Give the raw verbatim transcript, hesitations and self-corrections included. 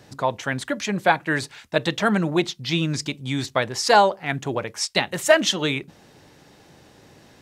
It's called transcription factors that determine which genes get used by the cell and to what extent. Essentially,